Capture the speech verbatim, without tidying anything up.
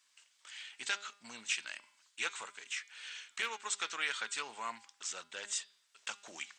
Итак, мы начинаем. Яков Аркадьевич, первый вопрос, который я хотел вам задать, такой.